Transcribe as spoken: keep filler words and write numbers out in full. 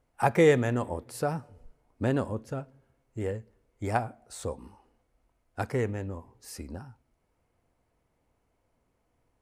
Aké je meno Otca? Meno Otca je Ja som. Aké je meno Syna?